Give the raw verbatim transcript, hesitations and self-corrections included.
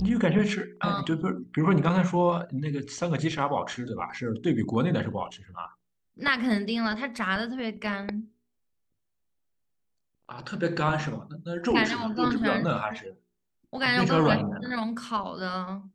你就感觉是，哎，嗯，就比如比如说你刚才说那个三个鸡翅还不好吃，对吧？是对比国内的是不好吃，是吧？那肯定了，它炸的特别干，啊，特别干是吧？那那肉感觉我质呢？肉质比较更喜欢吃，嫩还是我感觉我更喜欢吃那种烤的。